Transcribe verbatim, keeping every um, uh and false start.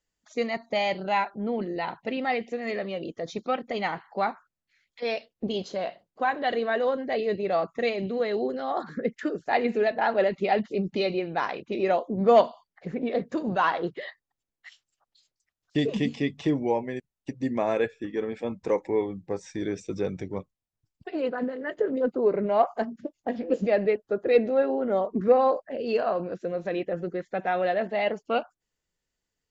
Lezione a terra, nulla. Prima lezione della mia vita. Ci porta in acqua e dice: quando arriva l'onda, io dirò tre, due, uno, e tu sali sulla tavola, ti alzi in piedi e vai. Ti dirò go, e tu vai. Che, che- che- che uomini che di mare, figaro, mi fanno troppo impazzire sta gente qua. Quindi quando è andato il mio turno, mi ha detto tre, due, uno, go, e io sono salita su questa tavola da surf